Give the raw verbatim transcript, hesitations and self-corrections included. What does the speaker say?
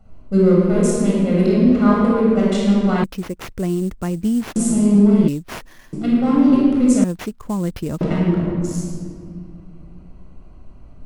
We will first make evident how the reflection of light is explained by these same waves, and why it preserves equality of angles.